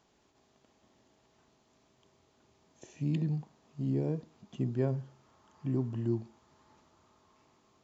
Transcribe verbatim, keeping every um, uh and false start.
фильм я тебя люблю